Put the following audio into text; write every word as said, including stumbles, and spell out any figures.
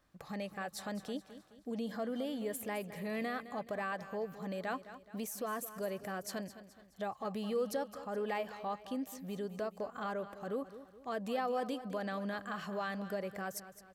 भनेका छन् कि उनीहरूले यसलाई घृणा अपराध हो भनेर विश्वास गरेका छन् र अभियोजकहरूलाई हकिन्स विरुद्धको आरोपहरू अद्यावधिक बनाउन आह्वान गरेका छन्।